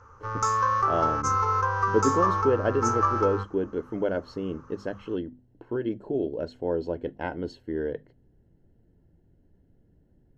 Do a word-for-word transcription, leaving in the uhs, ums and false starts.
Um, but the glow squid, I didn't look for the glow squid, but from what I've seen, it's actually pretty cool as far as like an atmospheric